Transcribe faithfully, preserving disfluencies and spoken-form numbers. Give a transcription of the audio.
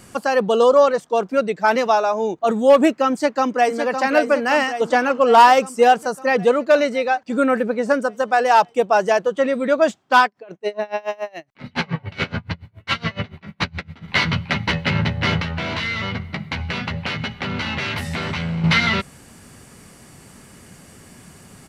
बहुत सारे बोलेरो और स्कॉर्पियो दिखाने वाला हूं, और वो भी कम से कम प्राइस में। अगर चैनल पर नए हैं तो चैनल को लाइक शेयर सब्सक्राइब जरूर कर लीजिएगा, क्योंकि नोटिफिकेशन सबसे पहले आपके पास जाए। तो चलिए वीडियो को स्टार्ट करते हैं।